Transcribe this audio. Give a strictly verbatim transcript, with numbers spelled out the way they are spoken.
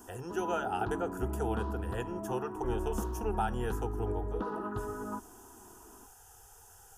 엔저가 아베가 그렇게 원했던 엔저를 통해서 수출을 많이 해서 그런 건가?